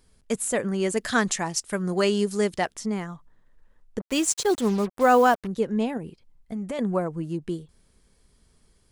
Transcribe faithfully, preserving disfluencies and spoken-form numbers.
It certainly is a contrast from the way you've lived up to now. But these children will grow up and get married, and then where will you be?